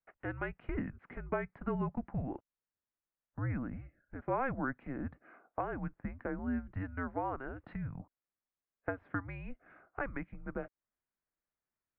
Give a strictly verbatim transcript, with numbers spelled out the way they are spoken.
and my kids can bike to the local pool. Really, if I were a kid, I would think I lived in Nirvana, too. As for me, I'm making the best.